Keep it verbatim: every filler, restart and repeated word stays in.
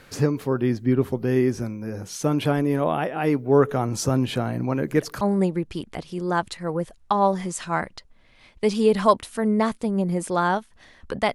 Him for these beautiful days and the sunshine. You know, I, I work on sunshine when it gets cold. Only repeat that he loved her with all his heart, that he had hoped for nothing in his love, but that